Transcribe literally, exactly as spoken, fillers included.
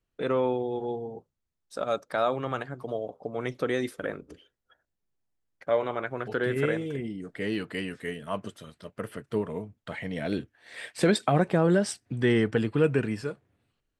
pero, o sea, cada uno maneja como, como una historia diferente. Cada uno maneja una historia Ok, diferente. ok, ok, ok. No, pues está, está perfecto, bro. Está genial. ¿Sabes? Ahora que hablas de películas de risa.